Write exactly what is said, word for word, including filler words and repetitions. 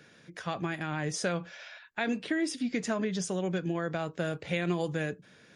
caught my eye. So I'm curious if you could tell me just a little bit more about the panel that